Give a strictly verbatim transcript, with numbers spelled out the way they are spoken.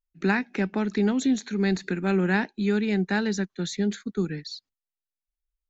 Pla que aporti nous instruments per valorar i orientar les actuacions futures.